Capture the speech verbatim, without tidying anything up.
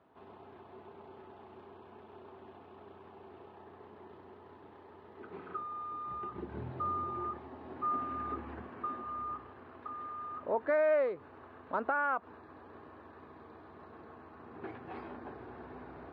Oke, mantap.